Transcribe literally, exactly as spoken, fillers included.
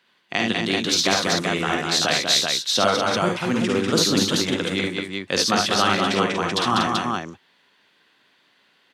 and indeed discover the United States. So I hope you enjoyed listening to the interview as much as I enjoyed my time.